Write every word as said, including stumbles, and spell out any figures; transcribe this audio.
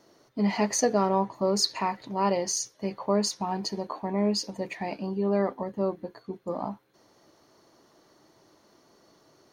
In a hexagonal close-packed lattice, they correspond to the corners of the triangular orthobicupola.